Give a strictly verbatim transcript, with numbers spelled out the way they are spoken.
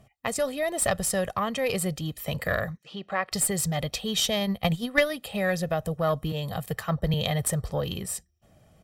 As you'll hear in this episode, Andre is a deep thinker. He practices meditation, and he really cares about the well-being of the company and its employees.